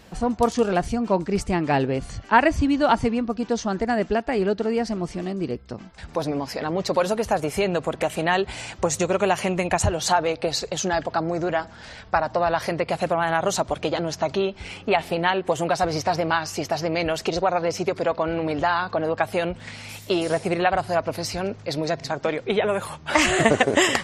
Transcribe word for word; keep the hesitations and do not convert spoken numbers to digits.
Por su relación con Cristian Gálvez. Ha recibido hace bien poquito su Antena de Plata y el otro día se emocionó en directo. Pues me emociona mucho, por eso que estás diciendo, porque al final, pues yo creo que la gente en casa lo sabe, que es, es una época muy dura para toda la gente que hace programa de La Rosa, porque ya no está aquí, y al final, pues nunca sabes si estás de más, si estás de menos, quieres guardar de sitio, pero con humildad, con educación, y recibir el abrazo de la profesión es muy satisfactorio. Y ya lo dejo.